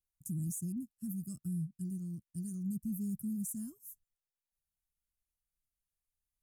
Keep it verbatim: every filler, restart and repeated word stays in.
to racing. Have you got a, a little a little nippy vehicle yourself?